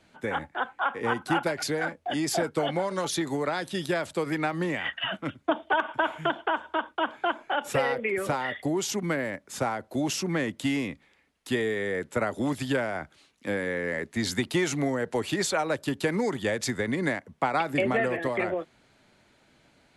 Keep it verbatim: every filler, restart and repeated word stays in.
Ε, κοίταξε, είσαι το μόνο σιγουράκι για αυτοδυναμία. θα, θα, ακούσουμε, θα ακούσουμε εκεί και τραγούδια ε, της δικής μου εποχής, αλλά και καινούρια, έτσι δεν είναι? Παράδειγμα ε, λέω τώρα.